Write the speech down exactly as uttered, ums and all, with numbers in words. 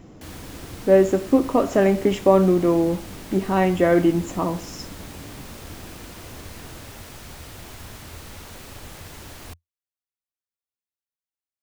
there is a food court selling Fishball Noodle behind Geraldine's house.